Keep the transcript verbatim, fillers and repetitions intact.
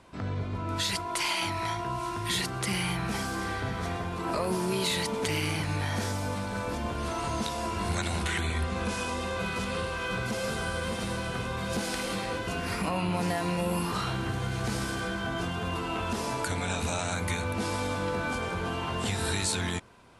Je t'aime, je t'aime, oh oui je t'aime. Moi non plus. Oh mon amour. Comme la vague, irrésolue.